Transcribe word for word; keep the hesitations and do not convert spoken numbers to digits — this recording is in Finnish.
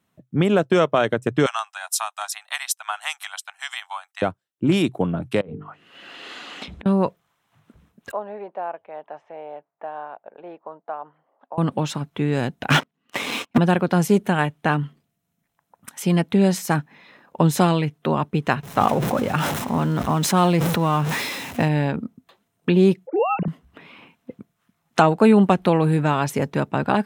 Millä työpaikat ja työnantajat saataisiin edistämään henkilöstön hyvinvointia liikunnan keinoin? No, on hyvin tärkeää se, että liikunta on osa työtä. Ja mä tarkoitan sitä, että siinä työssä on sallittua pitää taukoja, on, on sallittua ö, liikkua. Taukojumpat on ollut hyvä asia työpaikalla.